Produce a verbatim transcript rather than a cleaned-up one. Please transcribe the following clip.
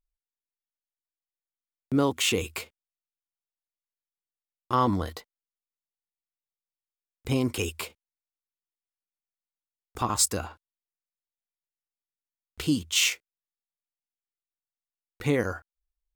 milkshake, omelet, pancake, pasta, peach, pear,